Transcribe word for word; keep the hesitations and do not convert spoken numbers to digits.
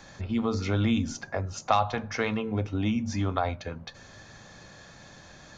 He was released and started training with Leeds United.